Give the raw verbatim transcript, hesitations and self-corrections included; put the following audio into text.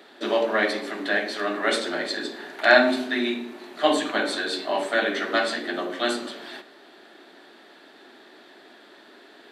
of operating from decks are underestimated, and the consequences are fairly dramatic and unpleasant.